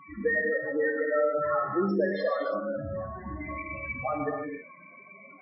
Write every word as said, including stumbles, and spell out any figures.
This section on the